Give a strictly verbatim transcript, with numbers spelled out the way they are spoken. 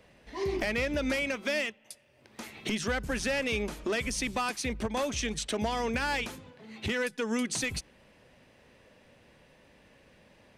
And in the main event, he's representing Legacy Boxing Promotions tomorrow night here at the Route six.